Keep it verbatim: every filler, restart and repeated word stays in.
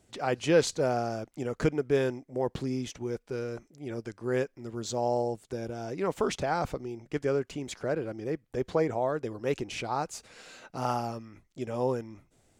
I just, uh, you know, couldn't have been more pleased with the, you know, the grit and the resolve that, uh, you know, first half, I mean, give the other teams credit. I mean, they, they played hard. They were making shots, um, you know, and,